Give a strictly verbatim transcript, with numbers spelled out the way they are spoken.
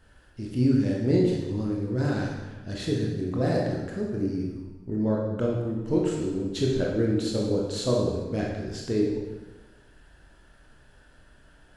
If you had mentioned wanting a ride, I should have been glad to accompany you, remarked Dunk reproachfully when Chip had ridden somewhat sullenly back to the stable.